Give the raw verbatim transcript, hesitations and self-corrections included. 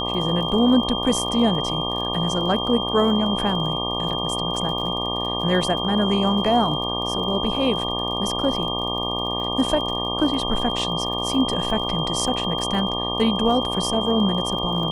She is an adornment to Christianity, and has a likely grown young family, added Mister McSnagley. And there's that mannerly young gal, so well behaved, Miss Clitty. In fact, Clitty's perfections seemed to affect him to such an extent that he dwelt for several minutes upon them.